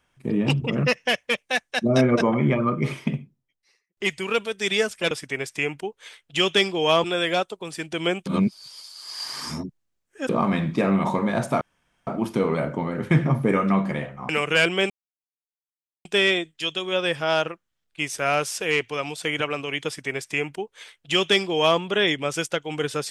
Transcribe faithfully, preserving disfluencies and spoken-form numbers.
Qué bien, bueno, ya me lo comí, ya no que... Y tú repetirías, claro, si tienes tiempo, yo tengo hambre de gato conscientemente. Mm, Te voy a mentir, a lo mejor me da hasta gusto de volver a comer, pero, pero no creo, ¿no? Bueno, realmente yo te voy a dejar, quizás eh, podamos seguir hablando ahorita si tienes tiempo. Yo tengo hambre y más esta conversación.